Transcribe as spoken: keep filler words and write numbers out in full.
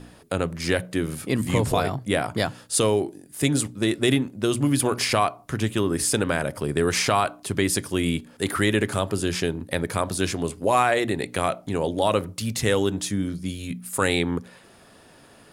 an objective in viewpoint. Profile. Yeah. Yeah. So things they, they didn't those movies weren't shot particularly cinematically. They were shot to basically they created a composition, and the composition was wide, and it got, you know, a lot of detail into the frame.